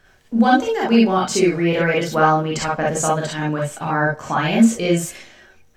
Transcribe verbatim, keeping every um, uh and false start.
One thing that we want to reiterate as well, and we talk about this all the time with our clients, is